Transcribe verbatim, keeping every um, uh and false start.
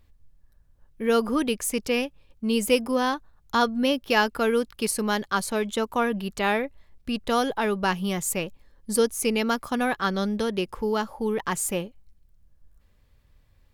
ৰঘু দীক্ষিতে নিজে গোৱা অব মে ক্যা কৰুত কিছুমান আশ্চৰ্যকৰ গীটাৰ, পিতল আৰু বাঁহী আছে য'ত চিনেমাখনৰ আনন্দ দেখুওৱা সুৰ আছে।